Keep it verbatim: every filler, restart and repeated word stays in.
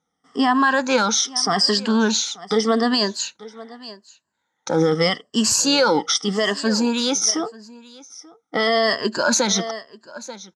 e amar a Deus. São esses dois, dois mandamentos. Estás a ver? E se eu estiver a fazer isso, uh, ou seja,